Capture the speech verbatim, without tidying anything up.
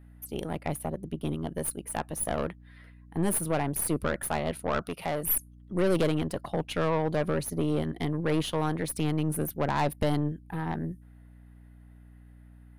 like I said at the beginning of this week's episode. And this is what I'm super excited for, because really getting into cultural diversity and, and racial understandings is what I've been um,